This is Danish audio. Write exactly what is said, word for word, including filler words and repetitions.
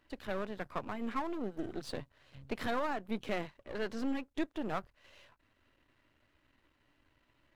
så kræver det, at der kommer en havneudvidelse. Det kræver, at vi kan, altså det er simpelthen ikke dybde nok.